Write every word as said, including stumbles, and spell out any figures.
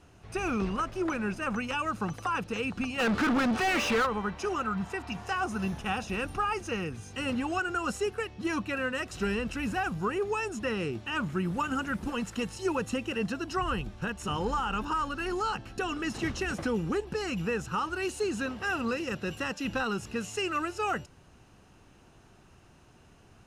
Two lucky winners every hour from five to eight p m could win their share of over two hundred fifty thousand dollars in cash and prizes. And you want to know a secret? You can earn extra entries every Wednesday. Every one hundred points gets you a ticket into the drawing. That's a lot of holiday luck. Don't miss your chance to win big this holiday season, only at the Tachi Palace Casino Resort.